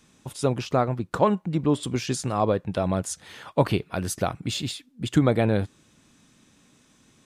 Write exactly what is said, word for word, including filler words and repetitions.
zusammengeschlagen. Wie konnten die bloß so beschissen arbeiten damals? Okay, alles klar. Ich, ich, ich tue mal gerne